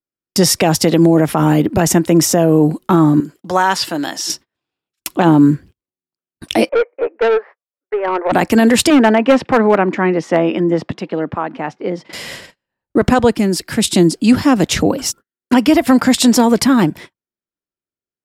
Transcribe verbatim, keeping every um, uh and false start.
disgusted and mortified by something so um, blasphemous. Um, it, it goes beyond what I can understand. And I guess part of what I'm trying to say in this particular podcast is Republicans, Christians, you have a choice. I get it from Christians all the time.